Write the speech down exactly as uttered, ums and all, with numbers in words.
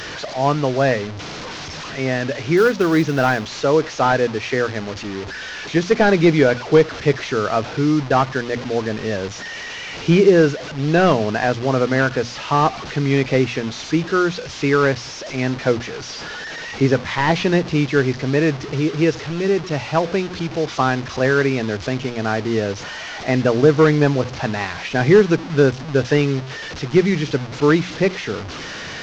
on the way. And here is the reason that I am so excited to share him with you. Just to kind of give you a quick picture of who Doctor Nick Morgan is. He is known as one of America's top communication speakers, theorists, and coaches. He's a passionate teacher. He's committed. He, he is committed to helping people find clarity in their thinking and ideas and delivering them with panache. Now, here's the, the, the thing to give you just a brief picture.